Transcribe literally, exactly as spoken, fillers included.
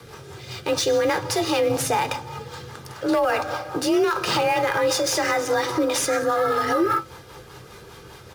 And she went up to him and said, Lord, do you not care that my sister has left me to serve all alone?